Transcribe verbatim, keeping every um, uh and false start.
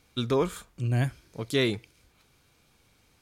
Ντόρφ. Ναι. Οκ. Okay.